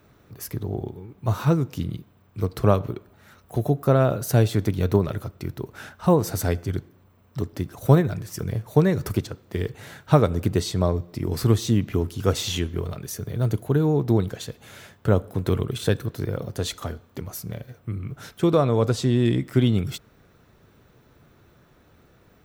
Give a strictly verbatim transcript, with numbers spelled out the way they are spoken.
ですけど、まあ、歯茎のトラブル、ここから最終的にはどうなるかっていうと、歯を支えているのって骨なんですよね。骨が溶けちゃって歯が抜けてしまうっていう恐ろしい病気が歯周病なんですよね。なんでこれをどうにかしたい、プラークコントロールしたいということで私通ってますね、うん、ちょうどあの私クリーニング